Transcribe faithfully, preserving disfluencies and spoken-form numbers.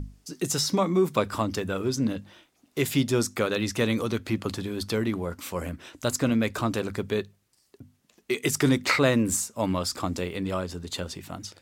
It's a smart move by Conte, though, isn't it? If he does go, that he's getting other people to do his dirty work for him. That's going to make Conte look a bit... It's going to cleanse almost Conte in the eyes of the Chelsea fans.